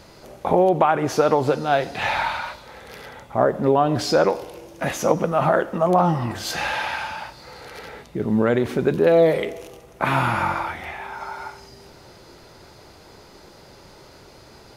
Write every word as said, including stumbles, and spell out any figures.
Whole body settles at night. Heart and lungs settle. Let's open the heart and the lungs. Get them ready for the day. Ah, yeah.